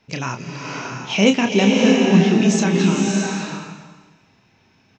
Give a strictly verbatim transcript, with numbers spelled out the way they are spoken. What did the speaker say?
geladen. Helga Lempe und Luisa Krah.